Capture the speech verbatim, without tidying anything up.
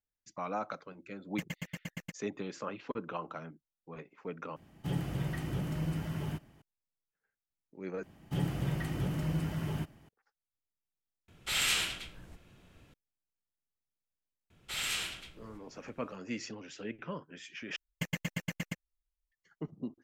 par là, quatre-vingt-quinze, oui, c'est intéressant. Il faut être grand quand même. Ouais, il faut être grand. Oui, vas-y. Non, non, ça ne fait pas grandir, sinon je serais grand. Je, je...